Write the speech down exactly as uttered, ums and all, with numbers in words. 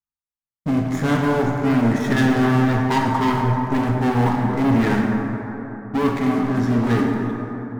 He traveled through Shanghai, Hong Kong, Singapore, and India, working as he went.